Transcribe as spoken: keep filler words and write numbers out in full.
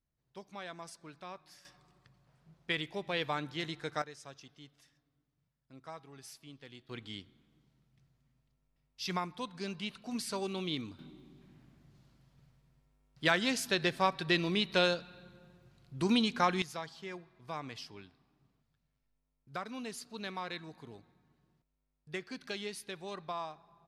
Tocmai am ascultat pericopa evanghelică care s-a citit în cadrul Sfintei Liturghii. Și m-am tot gândit cum să o numim. Ea este, de fapt, denumită Duminica lui Zaheu Vameșul. Dar nu ne spune mare lucru, decât că este vorba